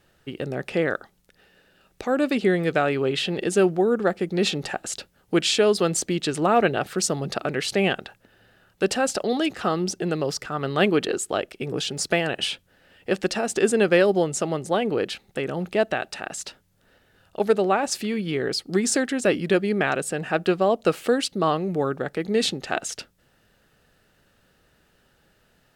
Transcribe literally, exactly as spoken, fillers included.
in their care. Part of a hearing evaluation is a word recognition test, which shows when speech is loud enough for someone to understand. The test only comes in the most common languages, like English and Spanish. If the test isn't available in someone's language, they don't get that test. Over the last few years, researchers at U W-Madison have developed the first Hmong word recognition test.